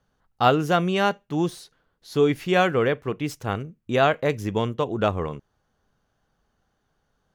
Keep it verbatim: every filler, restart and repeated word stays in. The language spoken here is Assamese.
আলজামিয়া টুছ ছৈফিয়াৰ দৰে প্ৰতিষ্ঠান ইয়াৰ এক জীৱন্ত উদাহৰণ